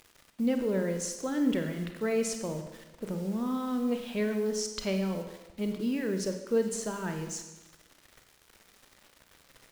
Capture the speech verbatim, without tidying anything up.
Nibbler is slender and graceful, with a long, hairless tail and ears of good size.